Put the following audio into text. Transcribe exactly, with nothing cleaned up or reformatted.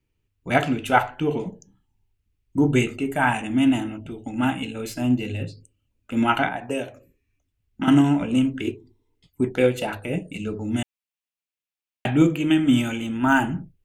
wek lu chwak tuko gu bet ki kare meneno tuko ma i Los Angeles pi mwaka adek mano Olympic put pe ochake ilugu me adugi me miyo liman